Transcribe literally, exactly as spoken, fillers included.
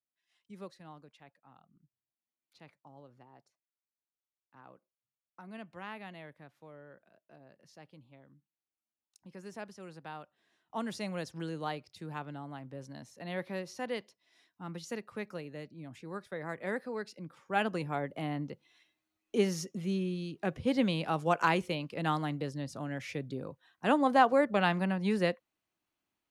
You folks can all go check um, check all of that out. I'm gonna brag on Erica for a, a second here, because this episode is about understanding what it's really like to have an online business. And Erica said it, um, but she said it quickly that, you know, she works very hard. Erica works incredibly hard and is the epitome of what I think an online business owner should do. I don't love that word, but I'm going to use it.